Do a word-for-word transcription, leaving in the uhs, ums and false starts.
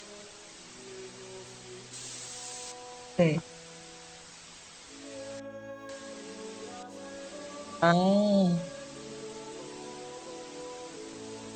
네. 아.